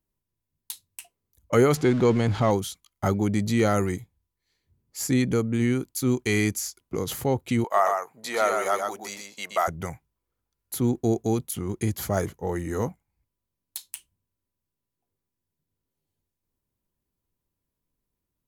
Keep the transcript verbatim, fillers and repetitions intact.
Oyo State Government House, Agodi G R A, C W two eight plus four Q R, G R A Agodi, Ibadan, two zero zero two eight five, Oyo.